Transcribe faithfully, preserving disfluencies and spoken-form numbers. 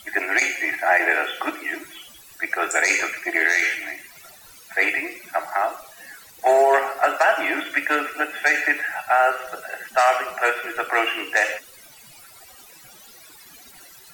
You can read this either as good news, because the rate of deterioration is fading somehow, or as bad news, because, let's face it, as a starving person is approaching death.